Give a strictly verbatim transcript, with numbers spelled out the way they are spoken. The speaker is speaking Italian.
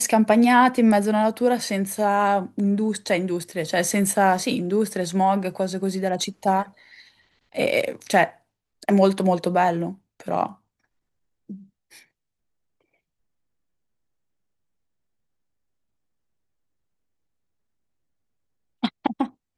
scampagnati in mezzo alla natura senza indus- cioè, industrie, cioè senza, sì, industrie, smog, cose così della città. E, cioè, è molto molto bello, però.